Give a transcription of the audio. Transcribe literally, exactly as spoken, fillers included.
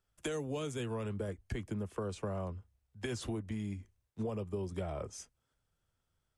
if there was a running back picked in the first round, this would be one of those guys.